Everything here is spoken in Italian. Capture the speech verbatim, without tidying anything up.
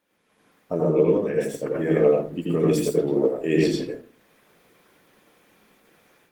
alla loro testa, che era piccola di statura, esile.